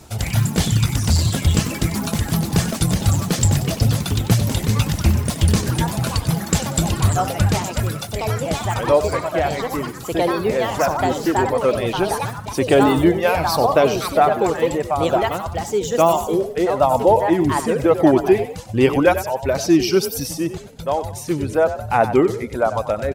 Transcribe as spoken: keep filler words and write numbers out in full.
Donc, ce qui arrive, c'est que les lumières sont ajustables. C'est que les lumières sont ajustables indépendamment d'en haut et d'en bas et aussi de côté. Les roulettes sont placées juste ici. Donc, si vous êtes à deux et que la motoneige